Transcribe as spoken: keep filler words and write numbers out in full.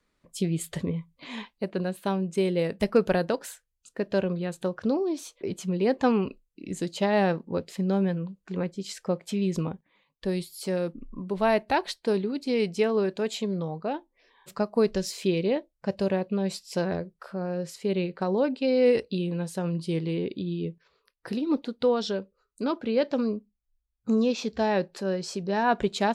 активистами. Это на самом деле такой парадокс, с которым я столкнулась этим летом, изучая вот феномен климатического активизма. То есть бывает так, что люди делают очень много в какой-то сфере, которая относится к сфере экологии и на самом деле и к климату тоже, но при этом не считают себя причастными